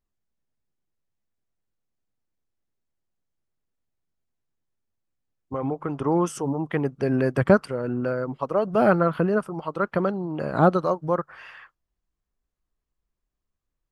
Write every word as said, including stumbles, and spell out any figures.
ما ممكن دروس، وممكن الد- الدكاترة المحاضرات بقى، احنا خلينا في المحاضرات كمان عدد أكبر.